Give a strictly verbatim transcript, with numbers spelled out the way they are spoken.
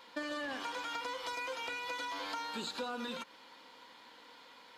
Песками